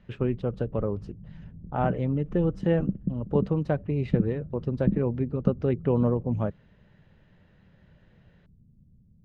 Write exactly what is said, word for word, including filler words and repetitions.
শরীরচর্চা করা উচিত। আর এমনিতে হচ্ছে উম, প্রথম চাকরি হিসেবে প্রথম চাকরির অভিজ্ঞতা তো একটু অন্যরকম হয়।